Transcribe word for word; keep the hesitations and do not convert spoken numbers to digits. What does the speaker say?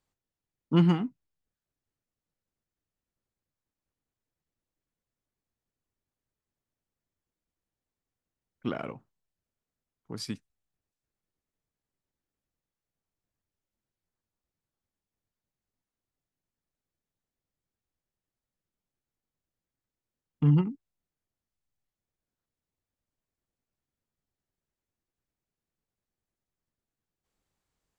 Ujú. Claro, pues sí. Ujú.